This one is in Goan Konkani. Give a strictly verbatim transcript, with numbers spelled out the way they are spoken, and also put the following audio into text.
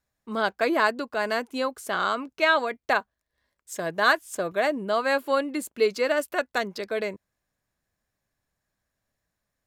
म्हाका ह्या दुकानांत येवंक सामकें आवडटा. सदांच सगळे नवे फोन डिस्प्लेचेर आसतात तांचेकडेन.